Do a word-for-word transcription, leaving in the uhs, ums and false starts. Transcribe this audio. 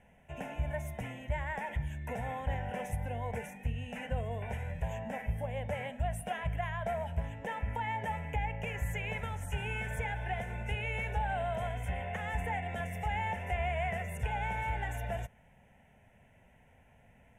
y respirar con el rostro vestido. No fue de nuestro agrado, no fue lo que quisimos, y si aprendimos a ser más fuertes que las personas.